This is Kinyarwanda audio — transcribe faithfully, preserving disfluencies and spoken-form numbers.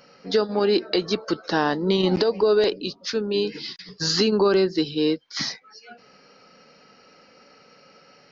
byo muri Egiputa n'indogobe icumi z'ingore zihetse